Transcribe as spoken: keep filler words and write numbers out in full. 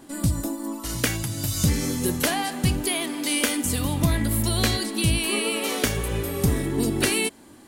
The perfect ending to a wonderful year will be